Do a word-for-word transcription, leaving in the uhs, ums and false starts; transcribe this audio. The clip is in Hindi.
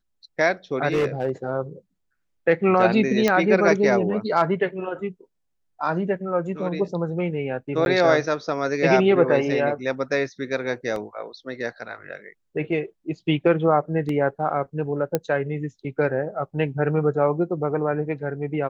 खैर अरे छोड़िए। भाई साहब, टेक्नोलॉजी जान दीजिए, इतनी आगे स्पीकर का बढ़ क्या गई है ना हुआ। कि आधी टेक्नोलॉजी आधी टेक्नोलॉजी तो हमको छोड़िए, समझ में ही नहीं आती भाई छोड़िए भाई साहब। साहब, समझ गए, लेकिन ये आपके वैसे बताइए ही यार, निकले। बताइए स्पीकर का क्या हुआ, उसमें क्या खराबी आ गई। देखिए स्पीकर जो आपने दिया था, आपने बोला था चाइनीज स्पीकर है, अपने घर में बजाओगे तो बगल वाले के घर में भी